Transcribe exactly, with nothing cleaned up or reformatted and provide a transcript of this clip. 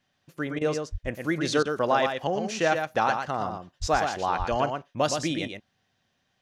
free meals, and free dessert for life. Homechef dot com slash locked on. Must be